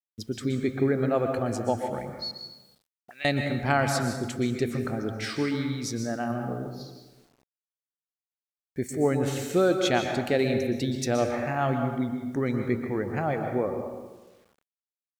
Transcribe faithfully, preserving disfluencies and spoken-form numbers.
between Bikurim and other kinds of offerings, and then comparisons between different kinds of trees and then animals, before in the third chapter getting into the detail of how you, we bring Bikurim, how it works.